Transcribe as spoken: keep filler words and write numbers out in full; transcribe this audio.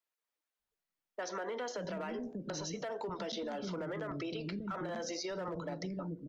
Les maneres de treball necessiten compaginar el fonament empíric amb la decisió democràtica.